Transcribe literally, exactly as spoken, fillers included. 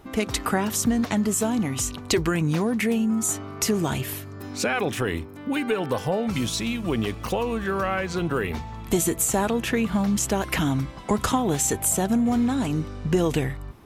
picked craftsmen and designers to bring your dreams to life. Saddletree, we build the home you see when you close your eyes and dream. Visit saddletree homes dot com or call us at seven one nine, builder.